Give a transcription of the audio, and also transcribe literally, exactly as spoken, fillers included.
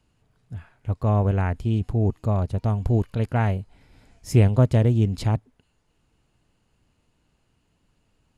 แล้วก็เวลาที่พูดก็จะต้องพูดใกล้ๆเสียงก็จะได้ยินชัด